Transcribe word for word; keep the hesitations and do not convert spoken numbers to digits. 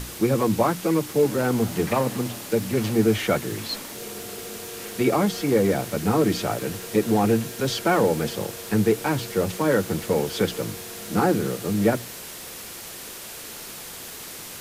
we have embarked on a program of development that gives me the shudders. The R C A F had now decided it wanted the Sparrow missile and the Astra fire control system. Neither of them yet